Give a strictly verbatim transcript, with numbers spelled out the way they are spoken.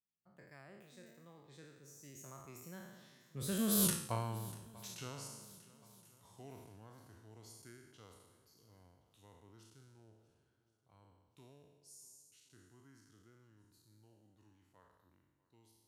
Така е, клишетата, много клишетата си самата истина, но всъщност... А, част хора, младите хора сте част от а, това бъдеще, но а, то ще бъде изградено и от много други фактори. Тоест,